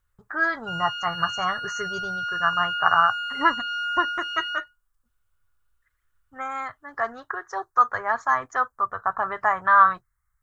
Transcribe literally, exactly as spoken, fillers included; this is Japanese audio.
肉になっちゃいません？薄切り肉がないから。ね、なんか肉ちょっとと野菜ちょっととか食べたいな、み